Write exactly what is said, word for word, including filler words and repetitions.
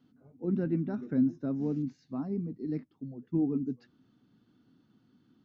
Unter dem Dachfenster wurden zwei mit Elektromotoren betriebene